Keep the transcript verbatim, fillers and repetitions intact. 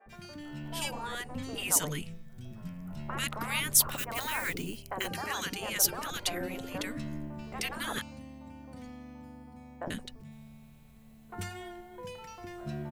He won easily. But Grant's popularity and ability as a military leader did not.